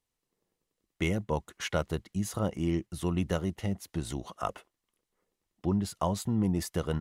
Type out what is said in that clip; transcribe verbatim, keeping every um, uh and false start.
Baerbock stattet Israel Solidaritätsbesuch ab. Bundesaußenministerin